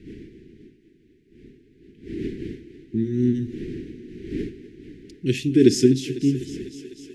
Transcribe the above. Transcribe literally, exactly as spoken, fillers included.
Hum, acho interessante, tipo,